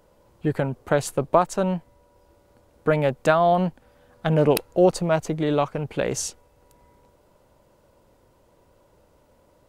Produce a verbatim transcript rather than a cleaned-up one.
You can press the button, bring it down, and it'll automatically lock in place.